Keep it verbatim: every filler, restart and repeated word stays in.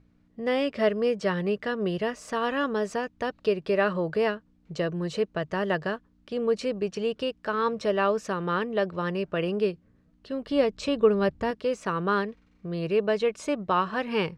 नए घर में जाने का मेरा सारा मज़ा तब किरकिरा हो गया जब मुझे पता लगा कि मुझे बिजली के कामचलाऊ सामान लगवाने पड़ेंगे, क्योंकि अच्छी गुणवत्ता के सामान मेरे बजट से बाहर हैं।